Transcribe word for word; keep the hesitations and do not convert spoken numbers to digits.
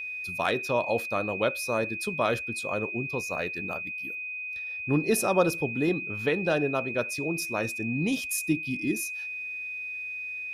weiter auf deiner Webseite, zum Beispiel zu einer Unterseite navigieren. Nun ist aber das Problem, wenn deine Navigationsleiste nicht sticky ist,